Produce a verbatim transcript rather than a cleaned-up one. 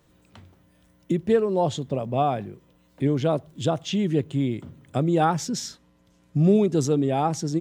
E pelo nosso trabalho, eu já, já tive aqui ameaças, muitas ameaças,